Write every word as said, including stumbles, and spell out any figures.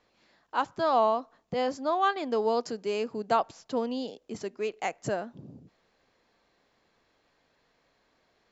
after all there is no one in the world today who doubts Tony is a great actor